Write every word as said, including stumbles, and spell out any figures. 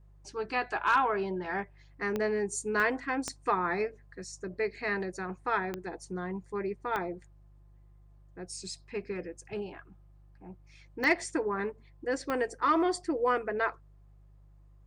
So we get the hour in there, and then it's nine times five, because the big hand is on five, that's nine forty-five. Let's just pick it, it's A M Okay. Next one, this one it's almost to one, but not